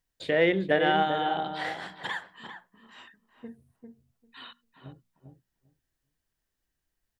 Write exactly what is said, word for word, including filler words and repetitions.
شايل ده انا.